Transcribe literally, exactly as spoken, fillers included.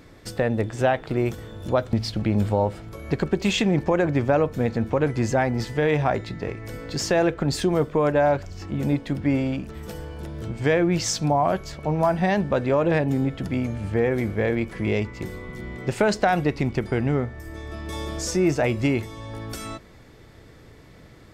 understand exactly what needs to be involved. The competition in product development and product design is very high today. To sell a consumer product, you need to be very smart on one hand, but on the other hand, you need to be very, very creative. The first time that entrepreneur sees idea